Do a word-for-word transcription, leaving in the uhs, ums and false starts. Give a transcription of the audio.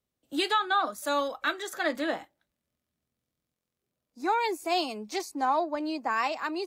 You don't know, so I'm just gonna do it. You're insane. Just know when you die, I'm using